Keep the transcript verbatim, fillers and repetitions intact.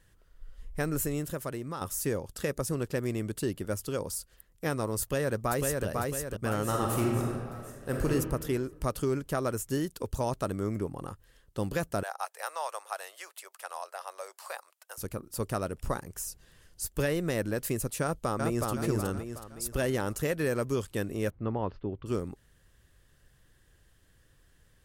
Händelsen inträffade i mars i år. Tre personer klev in i en butik i Västerås. En av dem sprayade bajsspray bajs, medan en annan filmade. En polispatrull kallades dit och pratade med ungdomarna. De berättade att en av dem hade en YouTube-kanal där han la upp skämt, en så kallade pranks. Spraymedlet finns att köpa med instruktionen spraya en tredjedel av burken i ett normalt stort rum.